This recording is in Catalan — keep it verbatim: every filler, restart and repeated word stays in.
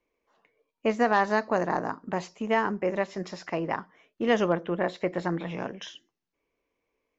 És de base quadrada, bastida amb pedra sense escairar i les obertures fetes amb rajols.